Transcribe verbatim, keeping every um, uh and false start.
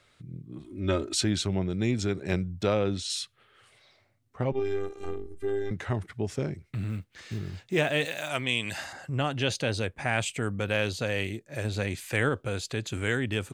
no, sees someone that needs it and does probably a, a very uncomfortable thing. Mm-hmm. You know? Yeah, I mean, not just as a pastor, but as a as a therapist, it's very difficult